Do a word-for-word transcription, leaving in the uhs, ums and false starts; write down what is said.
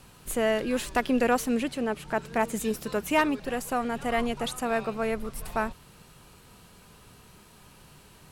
Już w takim dorosłym życiu, na przykład pracy z instytucjami, które są na terenie też całego województwa.